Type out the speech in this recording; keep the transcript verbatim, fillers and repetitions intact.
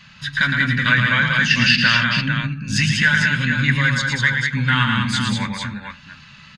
kann den drei baltischen Staaten sicher ihren jeweils korrekten Namen zuordnen.